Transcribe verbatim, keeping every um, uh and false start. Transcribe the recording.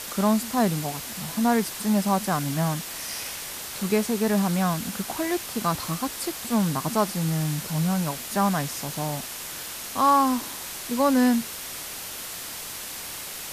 그런 스타일인 것 같아요. 하나를 집중해서 하지 않으면 두 개, 세 개를 하면 그 퀄리티가 다 같이 좀 낮아지는 경향이 없지 않아 있어서 아 이거는